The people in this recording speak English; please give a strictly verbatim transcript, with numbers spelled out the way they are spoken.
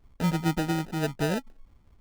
And did you believe he had died?